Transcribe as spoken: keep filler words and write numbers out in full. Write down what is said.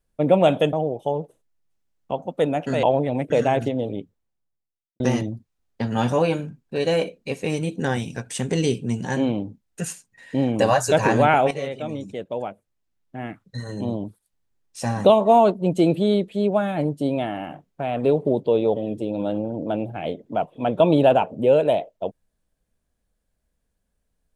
มันก็เหมือนเป็นโอ้โหเขาเขาก็เป็นนักเตะเขายังไม่เคยได้พรีเมียร์ลีกอืแต่มอย่างน้อยเขายังเคยได้เอฟเอนิดหน่อยกับแชมเปี้ยนลีกหนึ่งอัน อืมอืม แต่ว่าสุดท้ายก็ถือว่าโอเคมันก็ไม่ได้พรีก็มีเมียร์ลีกเกียรติประวัติอ่าอือืมมใช่ก็ก็จริงๆพี่พี่ว่าจริงๆอ่ะแฟนลิเวอร์พูลตัวยงจริงๆมันมันหายแบบมันก็มีระดับเยอะแหละแต่